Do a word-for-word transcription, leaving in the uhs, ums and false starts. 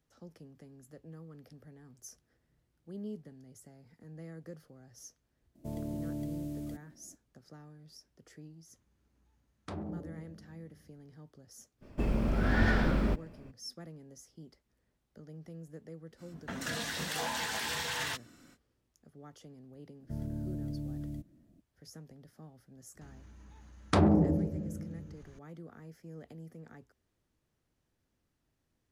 hulking things that no one can pronounce. We need them, they say, and they are good for us. Do we not need the grass, the flowers, the trees? Mother, I am tired of feeling helpless. Working, sweating in this heat, building things that they were told to build. Of watching and waiting for who knows what, for something to fall from the sky. If everything is connected, why do I feel anything I